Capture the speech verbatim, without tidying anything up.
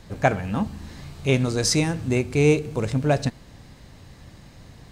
Carmen, ¿no? Eh, nos decían de que, por ejemplo, la